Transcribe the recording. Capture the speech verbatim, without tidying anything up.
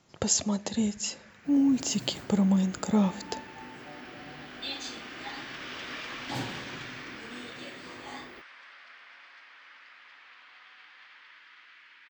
посмотреть мультики про майнкрафт